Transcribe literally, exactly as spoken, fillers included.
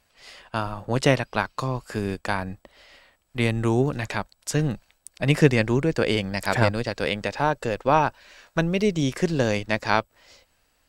หัวใจหลักๆก็คือการเรียนรู้นะครับซึ่งอันนี้คือเรียนรู้ด้วยตัวเองนะครับเรียนรู้จากตัวเองแต่ถ้าเกิดว่ามันไม่ได้ดีขึ้นเลยนะครับ